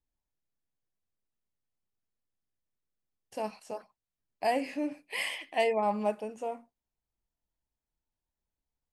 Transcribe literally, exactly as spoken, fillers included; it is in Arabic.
صح صح. ايوه. ايوه عامة صح.